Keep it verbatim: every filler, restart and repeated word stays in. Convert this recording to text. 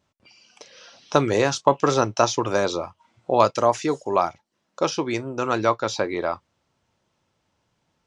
També es pot presentar sordesa o atròfia ocular, que sovint dóna lloc a ceguera.